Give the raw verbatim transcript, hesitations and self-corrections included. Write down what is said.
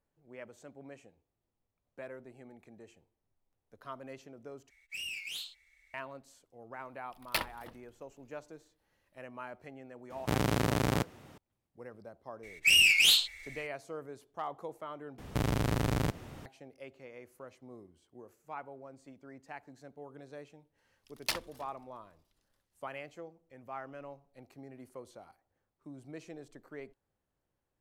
We have a simple mission: better the human condition. The combination of those two balance or round out my idea of social justice, and in my opinion that we all have to do whatever that part is. Today I serve as proud co-founder and Action, aka Fresh Moves. We're a five oh one c three tax-exempt organization with a triple bottom line: financial, environmental, and community foci, whose mission is to create